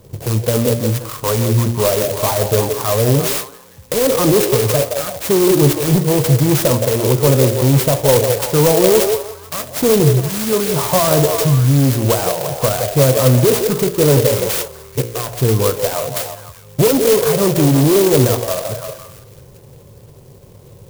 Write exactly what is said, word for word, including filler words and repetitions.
You can send it these crazy bright, vibrant colors. And on this case, I actually was able to do something with one of those green shuffle texture rollers. Actually really hard to use well, but I feel like on this particular base, it actually worked out. One thing I don't do nearly enough of